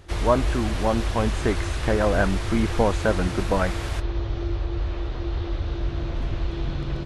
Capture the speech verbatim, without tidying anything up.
one two one point six K L M three four seven, goodbye.